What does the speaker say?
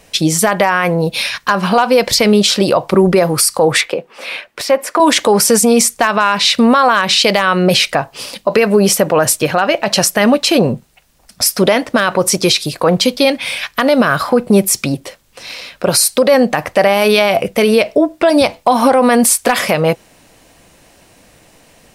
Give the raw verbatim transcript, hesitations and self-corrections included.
zadání a v hlavě přemýšlí o průběhu zkoušky. Před zkouškou se z něj stává šmalá šedá myška. Objevují se bolesti hlavy a časté močení. Student má pocit těžkých končetin a nemá chuť nic pít. Pro studenta, které je, který je úplně ohromen strachem, je